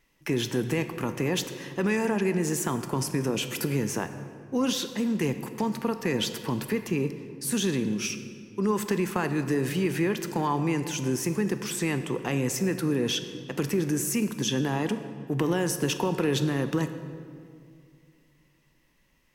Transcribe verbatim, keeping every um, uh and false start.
Da DECO Proteste, a maior organização de consumidores portuguesa. Hoje, em deco ponto proteste ponto pt, sugerimos o novo tarifário da Via Verde com aumentos de cinquenta por cento em assinaturas a partir de cinco de janeiro, o balanço das compras na Black